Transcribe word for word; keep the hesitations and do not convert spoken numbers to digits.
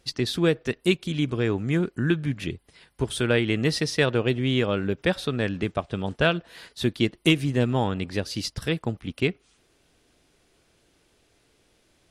et souhaite équilibrer au mieux le budget. Pour cela, il est nécessaire de réduire le personnel départemental, ce qui est évidemment un exercice très compliqué.